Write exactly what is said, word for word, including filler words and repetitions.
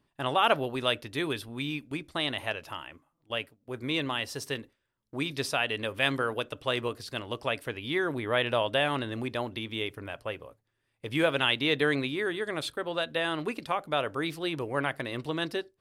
And a lot of what we like to do is we we plan ahead of time. Like with me and my assistant, we decide in November what the playbook is going to look like for the year. We write it all down, and then we don't deviate from that playbook. If you have an idea during the year, you're going to scribble that down. We can talk about it briefly, but we're not going to implement it.